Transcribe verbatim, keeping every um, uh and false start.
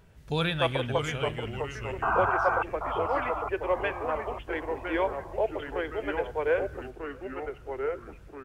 Μπορεί να γίνει. Ότι θα προσπαθήσουν όλοι οι συγκεντρωμένοι να μπουν στο Υπουργείο, όπως προηγούμενες φορές.